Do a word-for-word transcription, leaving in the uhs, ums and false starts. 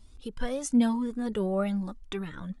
He put his nose in the door and looked around.